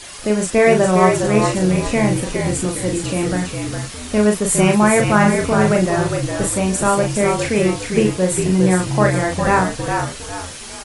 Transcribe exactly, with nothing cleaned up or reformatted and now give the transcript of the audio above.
There was very little alteration in the appearance of the dismal city chamber. There was the same wire-blind reporter window, the same solitary tree, leafless in the narrow courtyard without.